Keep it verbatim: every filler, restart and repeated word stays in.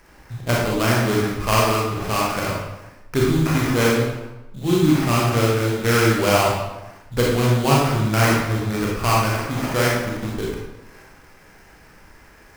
at the language Pablo Picasso, to whom she said, "Would Picasso knows very well that when once a knight has made a promise, he strikes to keep it."